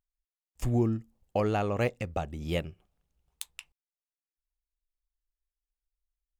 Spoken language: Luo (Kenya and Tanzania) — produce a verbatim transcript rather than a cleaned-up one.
Thuol olalore e bad yien.